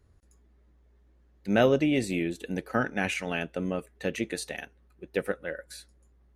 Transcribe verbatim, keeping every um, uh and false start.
The melody is used in the current national anthem of Tajikistan, with different lyrics.